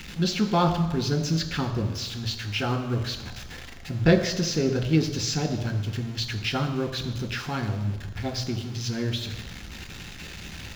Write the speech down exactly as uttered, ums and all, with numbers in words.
Mister Botham presents his compliments to Mister John Rokesmith, and begs to say that he has decided on giving Mister John Rokesmith a trial in the capacity he desires to.